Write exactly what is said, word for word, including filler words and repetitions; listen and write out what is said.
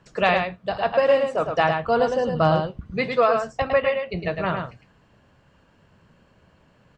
described the appearance of that colossal bulk which was embedded in the ground.